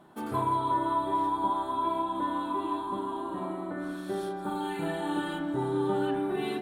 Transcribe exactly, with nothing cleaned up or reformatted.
I am one